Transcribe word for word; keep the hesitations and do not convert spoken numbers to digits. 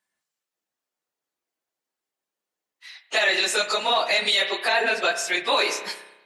Claro, ellos son como en mi época los Backstreet Boys.